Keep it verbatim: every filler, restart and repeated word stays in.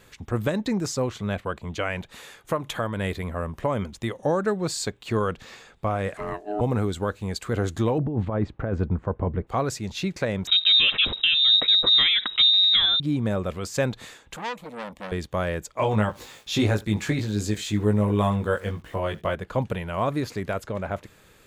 preventing the social networking giant from terminating her employment. The order was secured by a woman who is working as Twitter's global vice president for public policy, and she claims email that was sent to all Twitter employees by its owner, she has been treated as if she were no longer employed by the company. Now, obviously, that's going to have to